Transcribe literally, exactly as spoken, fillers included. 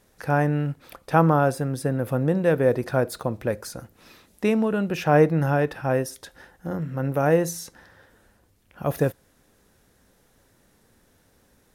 kein Tamas im Sinne von Minderwertigkeitskomplexe. Demut und Bescheidenheit heißt, man weiß, auf der